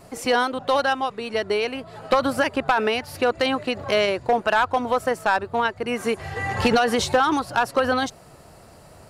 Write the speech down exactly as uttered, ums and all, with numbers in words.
Iniciando toda a mobília dele, todos os equipamentos que eu tenho que é, comprar, como você sabe, com a crise que nós estamos, as coisas não estão